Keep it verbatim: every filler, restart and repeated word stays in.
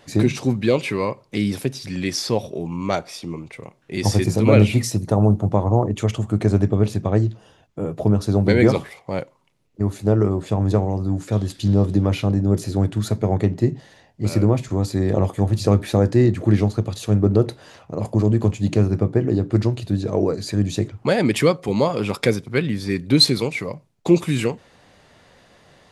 que C'est- je trouve bien, tu vois. Et en fait, il les sort au maximum, tu vois. Et En fait, c'est c'est ça. Maléfique, dommage. c'est littéralement une pompe à argent. Et tu vois, je trouve que Casa de Papel, c'est pareil. Euh, première saison Même banger. exemple, ouais. Et au final, euh, au fur et à mesure genre, de vous faire des spin-offs, des machins, des nouvelles saisons et tout, ça perd en qualité. Et c'est Bah, dommage, tu vois. C'est... Alors qu'en fait, ils auraient pu s'arrêter et du coup, les gens seraient partis sur une bonne note. Alors qu'aujourd'hui, quand tu dis Casa de Papel, il y a peu de gens qui te disent ah ouais, série du siècle. ouais, mais tu vois, pour moi, genre, Casa de Papel, il faisait deux saisons, tu vois. Conclusion.